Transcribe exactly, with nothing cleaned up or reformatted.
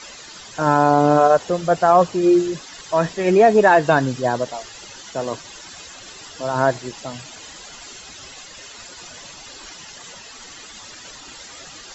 आ, तुम बताओ कि ऑस्ट्रेलिया की राजधानी क्या है, बताओ। चलो, थोड़ा हार जीतता हूँ।